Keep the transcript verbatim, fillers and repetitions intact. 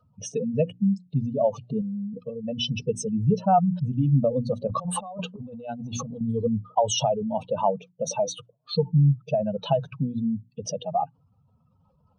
Insekten, die sich auf den äh, Menschen spezialisiert haben. Sie leben bei uns auf der Kopfhaut und ernähren sich von unseren Ausscheidungen auf der Haut. Das heißt Schuppen, kleinere Talgdrüsen et cetera.